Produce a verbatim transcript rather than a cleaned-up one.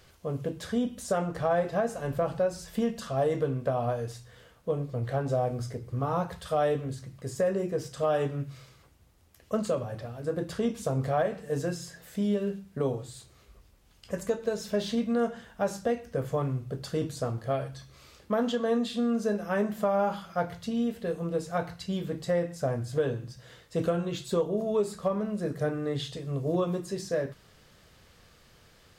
Und Betriebsamkeit heißt einfach, dass viel Treiben da ist. Und man kann sagen, es gibt Markttreiben, es gibt geselliges Treiben und so weiter. Also Betriebsamkeit, es ist viel los. Jetzt gibt es verschiedene Aspekte von Betriebsamkeit. Manche Menschen sind einfach aktiv um des Aktivitätseins Willens. Sie können nicht zur Ruhe kommen, sie können nicht in Ruhe mit sich selbst.